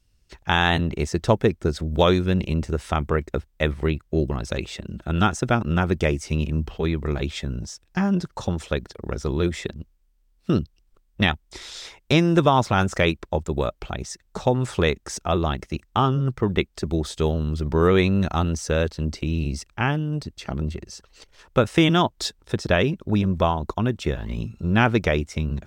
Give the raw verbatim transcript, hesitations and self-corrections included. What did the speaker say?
And it's a topic that's woven into the fabric of every organization. And that's about navigating employee relations and conflict resolution. Hmm. Now, in the vast landscape of the workplace, conflicts are like the unpredictable storms brewing uncertainties and challenges. But fear not, for today we embark on a journey navigating